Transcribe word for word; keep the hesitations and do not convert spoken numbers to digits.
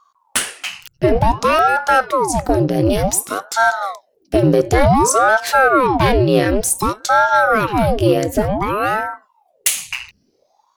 Pembe tano tatu ziko ndani ya mstatili. Pembe tano zimechorwa ndani ya mstatili wa rangi ya zambarau.